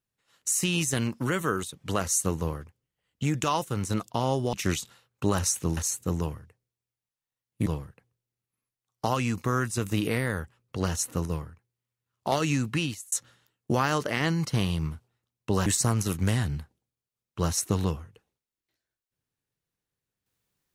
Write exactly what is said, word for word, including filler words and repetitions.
Seas and rivers, bless the Lord. You dolphins and all watchers, bless the, bless the Lord. You Lord. All you birds of the air, bless the Lord. All you beasts, wild and tame, bless you sons of men, bless the Lord.